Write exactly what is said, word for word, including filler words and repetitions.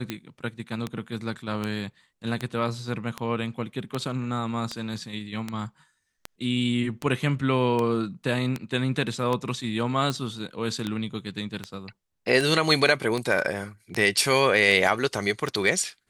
practi- practicando creo que es la clave en la que te vas a hacer mejor en cualquier cosa, no nada más en ese idioma. Y, por ejemplo, ¿te han, te han interesado otros idiomas o, se- o es el único que te ha interesado? Es una muy buena pregunta. eh. De hecho, eh, hablo también portugués.